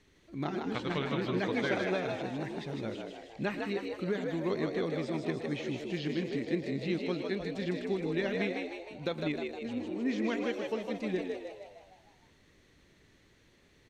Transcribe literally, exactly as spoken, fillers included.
ما نحكيش على الله، ما نحكيش على الله، نحكي كل واحد والرؤيه نتاعو الفيزيون نتاعو كيفاش يشوف. تجم انت انت نجي نقول لك انت تجم تكون لاعبي دافنير، ونجم واحد يقول لك انت لا.